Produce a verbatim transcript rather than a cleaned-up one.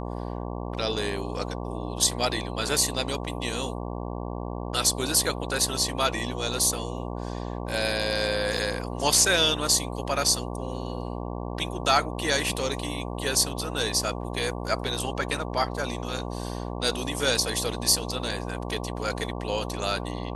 para ler o, o Silmarillion, mas assim, na minha opinião, as coisas que acontecem no Silmarillion, elas são é, um oceano, assim, em comparação com o pingo d'água que é a história que, que é Senhor dos Anéis, sabe? Porque é apenas uma pequena parte ali, não é, não é do universo, a história de Senhor dos Anéis, né? Porque tipo, é aquele plot lá de